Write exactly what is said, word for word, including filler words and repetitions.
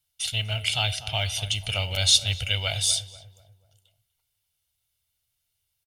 Lle mewn llaeth poeth ydy brywes neu brywes.